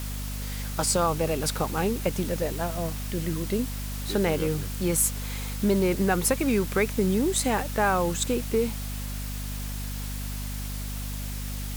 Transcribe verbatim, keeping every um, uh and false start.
Og så hvad der ellers kommer, ikke? Adil og Daller og Dudleyhood, ikke? Sådan er det jo. Yes. Men øh, nå, så kan vi jo break the news her. Der er jo sket det.